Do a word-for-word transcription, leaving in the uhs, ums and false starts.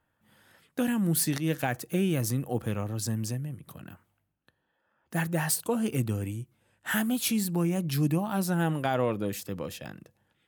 دارم موسیقی قطعه‌ای از این اپرا را زمزمه می کنم. در دستگاه اداری همه چیز باید جدا از هم قرار داشته باشند.